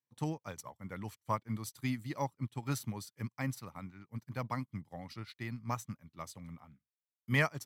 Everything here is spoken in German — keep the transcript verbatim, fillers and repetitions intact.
Auto als auch in der Luftfahrtindustrie wie auch im Tourismus, im Einzelhandel und in der Bankenbranche stehen Massenentlassungen an. Mehr als